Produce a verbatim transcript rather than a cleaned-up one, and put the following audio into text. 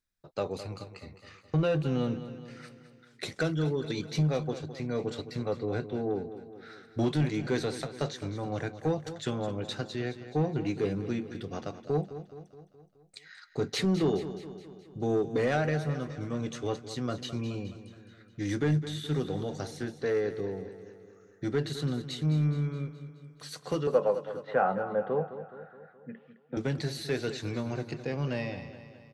같다고 생각해. 호날두는 객관적으로도 이 팀 가고 저 팀 가고 저 팀 가도 해도 모든 리그에서 싹 다 증명을 했고 득점왕을 차지했고 리그 엠브이피도 받았고 그 팀도 뭐 메알에서는 분명히 좋았지만 팀이 유벤투스로 넘어갔을 때에도 유벤투스는 팀 스쿼드가 막 좋지 않음에도 유벤투스에서 증명을 했기 때문에